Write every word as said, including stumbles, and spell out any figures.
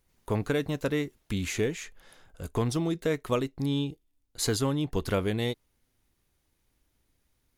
Konkrétně tady píšeš, konzumujte kvalitní sezónní potraviny.